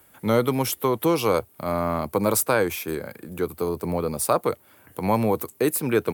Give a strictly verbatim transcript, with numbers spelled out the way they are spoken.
Но я думаю, что тоже э, по нарастающей идет эта, эта мода на сапы. По-моему, вот этим летом